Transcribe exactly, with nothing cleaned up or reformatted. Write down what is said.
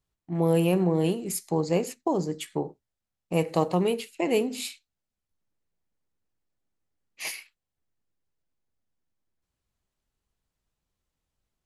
Mãe é mãe, esposa é esposa, tipo, é totalmente diferente.